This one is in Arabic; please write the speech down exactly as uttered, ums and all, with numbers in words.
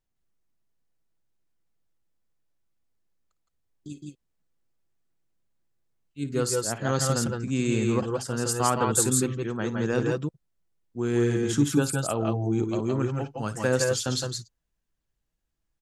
اكيد يا اسطى، احنا مثلا تيجي نروح مثلا يا اسطى عند ابو سمبل في يوم عيد ميلاده، ونشوف يا اسطى او او يوم الحكم، هتلاقي يا اسطى الشمس